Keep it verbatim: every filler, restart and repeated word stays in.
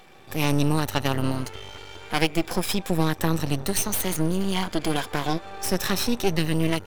et animaux à travers le monde. Avec des profits pouvant atteindre les deux cent seize milliards de dollars par an, ce trafic est devenu la